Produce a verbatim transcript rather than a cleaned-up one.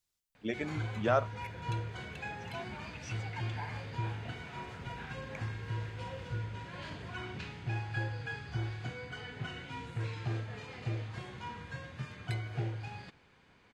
लेकिन यार